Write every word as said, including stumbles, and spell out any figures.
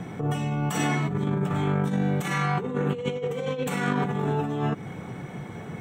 Porque tem amor.